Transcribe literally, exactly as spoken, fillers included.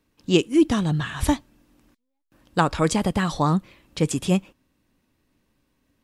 也遇到了麻烦。老头家的大黄这几天